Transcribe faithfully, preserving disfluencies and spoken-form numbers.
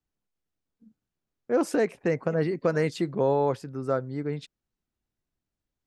Eu sei que tem. Quando a gente, quando a gente gosta dos amigos, a gente